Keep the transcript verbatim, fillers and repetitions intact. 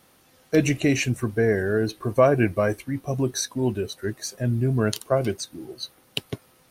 Education for Bear is provided by three public school districts and numerous private schools.